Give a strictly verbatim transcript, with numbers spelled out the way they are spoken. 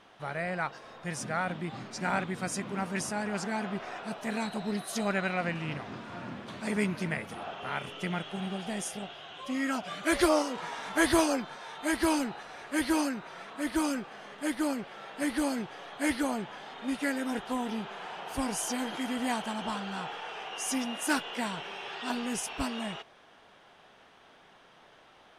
Varela per Sgarbi, Sgarbi fa secco un avversario, Sgarbi atterrato, punizione per l'Avellino ai venti metri, parte Marconi col destro, tira e gol, e gol, e gol, e gol, e gol, e gol, e gol, e gol, Michele Marconi, forse anche deviata la palla, si inzacca alle spalle